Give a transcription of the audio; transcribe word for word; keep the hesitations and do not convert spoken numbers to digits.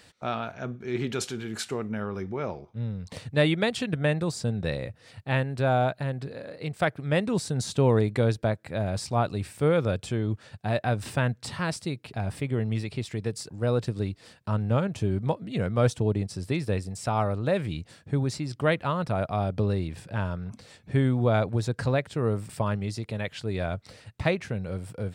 Uh, he just did it extraordinarily well. Mm. Now, you mentioned Mendelssohn there, and uh, and uh, in fact, Mendelssohn's story goes back uh, slightly further to a, a fantastic uh, figure in music history that's relatively unknown to you know most audiences these days, in Sarah Levy, who was his great aunt, I, I believe, um, who uh, was a collector of fine music and actually a patron of, of